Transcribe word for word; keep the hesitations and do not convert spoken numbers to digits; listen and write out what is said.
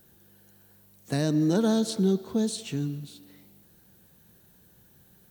Them that ask no questions